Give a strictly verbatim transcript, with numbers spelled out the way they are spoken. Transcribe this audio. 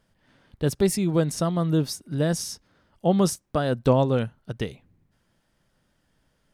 That's basically when someone lives less, almost by a dollar a day.